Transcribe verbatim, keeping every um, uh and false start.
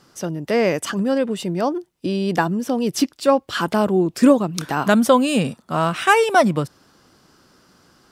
있었는데 장면을 보시면 이 남성이 직접 바다로 들어갑니다. 남성이 하의만 입었